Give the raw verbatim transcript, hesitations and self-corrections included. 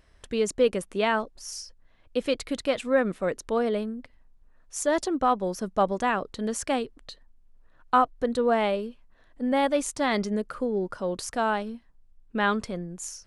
to be as big as the Alps, if it could get room for its boiling. Certain bubbles have bubbled out and escaped. Up and away, and there they stand in the cool, cold sky. Mountains.